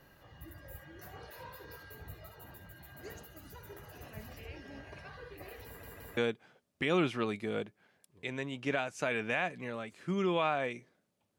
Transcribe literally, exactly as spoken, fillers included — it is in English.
Good. Baylor's really good. And then you get outside of that and you're like, who do I